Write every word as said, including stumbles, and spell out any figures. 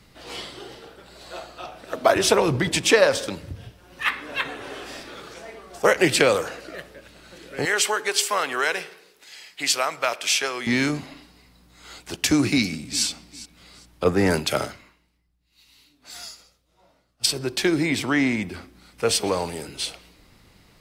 Everybody just sit over there, beat your chest and threaten each other. And here's where it gets fun. You ready? He said, I'm about to show you the two he's of the end time. I said, the two he's, read Thessalonians.